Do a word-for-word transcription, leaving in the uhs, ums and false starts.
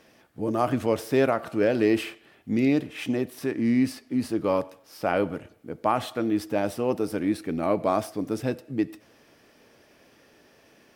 wo nach wie vor sehr aktuell ist. Wir schnitzen uns unseren Gott selber. Wir basteln uns der so, dass er uns genau passt. Und das hat mit